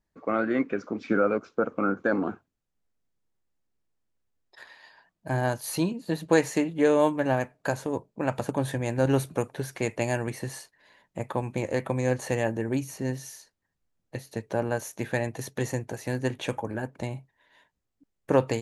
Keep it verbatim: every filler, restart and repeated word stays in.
con alguien que es considerado experto en el tema. Ah, sí, sí se puede decir. Yo me la caso, me la paso consumiendo los productos que tengan Reese's. He, comi- he comido el cereal de Reese's, este, todas las diferentes presentaciones del chocolate, proteínas.